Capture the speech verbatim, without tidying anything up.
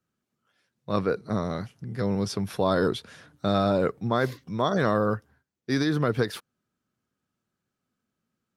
Love it. Uh, going with some Flyers. Uh, my mine are these are my picks